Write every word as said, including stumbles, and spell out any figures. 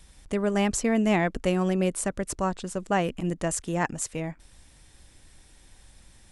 There were lamps here and there, but they only made separate splotches of light in the dusky atmosphere.